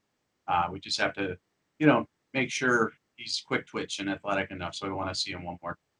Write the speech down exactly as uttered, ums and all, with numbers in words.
Uh, we just have to, you know, make sure he's quick twitch and athletic enough. So we want to see him one more